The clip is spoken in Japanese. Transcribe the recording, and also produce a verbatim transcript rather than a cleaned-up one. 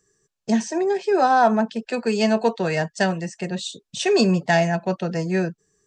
休みの日は、まあ、結局家のことをやっちゃうんですけど、し趣味みたいなことで言う